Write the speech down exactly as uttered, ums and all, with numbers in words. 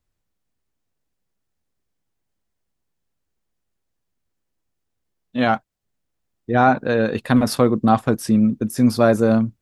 Ja, ja, äh, ich kann das voll gut nachvollziehen, beziehungsweise